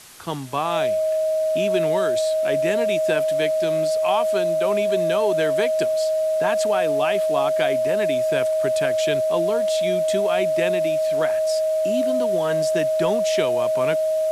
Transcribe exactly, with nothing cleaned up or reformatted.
combined. Even worse, identity theft victims often don't even know they're victims. That's why LifeLock Identity Theft Protection alerts you to identity threats, even the ones that don't show up on a